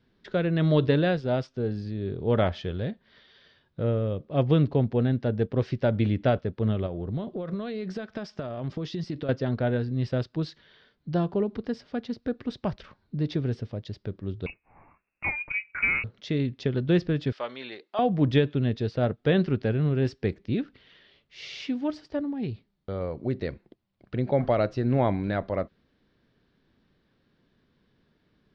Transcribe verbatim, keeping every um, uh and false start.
și care ne modelează astăzi orașele, având componenta de profitabilitate până la urmă, ori noi exact asta, am fost și în situația în care ni s-a spus, da, acolo puteți să faceți P plus patru. De ce vreți să faceți P plus doi? Cele douăsprezece familii au bugetul necesar pentru terenul respectiv și vor să stea numai ei. Uh, uite, prin comparație nu am neapărat